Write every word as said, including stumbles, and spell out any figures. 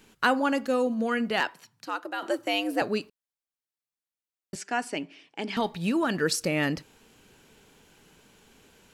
I want to go more in depth, talk about the things that we are discussing and help you understand